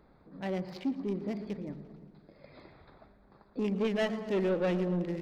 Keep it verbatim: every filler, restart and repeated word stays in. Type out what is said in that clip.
à la suite des Assyriens. Ils dévastent le royaume de